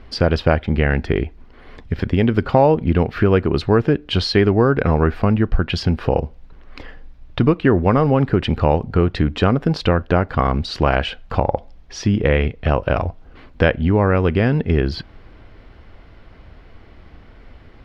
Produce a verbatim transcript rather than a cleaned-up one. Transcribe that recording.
satisfaction guarantee. If at the end of the call you don't feel like it was worth it, just say the word and I'll refund your purchase in full. To book your one-on-one coaching call, go to jonathanstark.com slash call, C A L L. That U R L again is